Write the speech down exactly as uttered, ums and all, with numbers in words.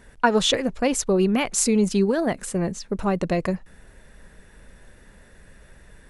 "I will show the place where we met soon as you will, Excellence," replied the beggar.